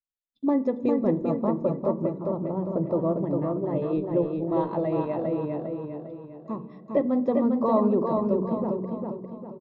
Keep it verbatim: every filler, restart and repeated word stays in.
มันจะฟีลเหมือนแบบว่าฝนตกไหมคะแบบว่าฝนตกแล้วเหมือนน้ำไหลลงมาอะไรอย่างเงี้ยอะไรอย่างเงี้ยค่ะแต่มันจะมากองอยู่กับตรงที่แบบ